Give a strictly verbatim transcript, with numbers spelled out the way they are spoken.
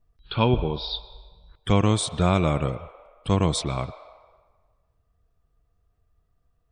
Taurus, Toros dağları, Toroslar.